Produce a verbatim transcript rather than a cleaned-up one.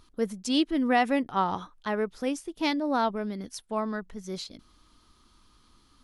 With deep and reverent awe, I replaced the candelabrum in its former position.